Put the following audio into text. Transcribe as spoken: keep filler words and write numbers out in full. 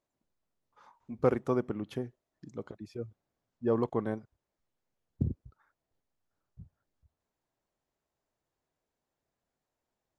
un perrito de peluche y lo acaricio y hablo con él.